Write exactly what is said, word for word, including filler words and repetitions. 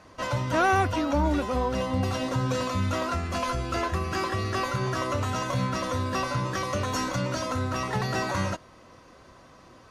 Don't you wanna go?